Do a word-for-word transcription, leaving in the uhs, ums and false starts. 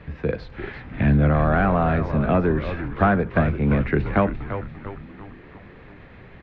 with this, and that our allies and others, private banking interests, help